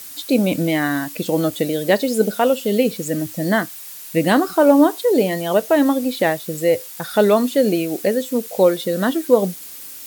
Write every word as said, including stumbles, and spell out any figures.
הרגשתי מהכישרונות שלי, הרגשתי שזה בכלל לא שלי, שזה מתנה. וגם החלומות שלי, אני הרבה פעמים מרגישה שזה, החלום שלי הוא איזשהו קול של משהו שהוא